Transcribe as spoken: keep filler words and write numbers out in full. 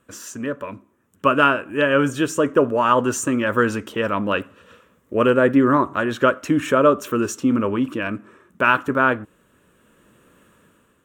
snip them. But that, yeah, it was just like the wildest thing ever as a kid. I'm like, what did I do wrong? I just got two shutouts for this team in a weekend, back to back.